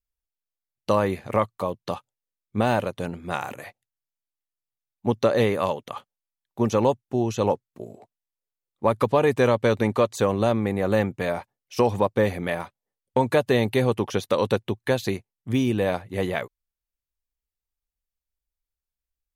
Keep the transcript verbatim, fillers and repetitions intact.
Tai rakkautta, määrätön määre. Mutta ei auta. Kun se loppuu, se loppuu. Vaikka pariterapeutin katse on lämmin ja lempeä, sohva pehmeä, on käteen kehotuksesta otettu käsi viileä ja jäykkä.